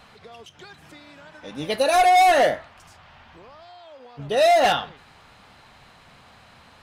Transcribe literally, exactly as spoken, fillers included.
Hey, you get that out of here! Damn!